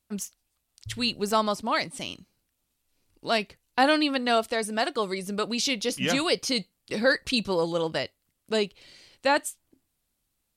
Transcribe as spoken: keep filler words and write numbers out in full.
tweet was almost more insane. Like, I don't even know if there's a medical reason, but we should just yeah. do it to hurt people a little bit. Like, that's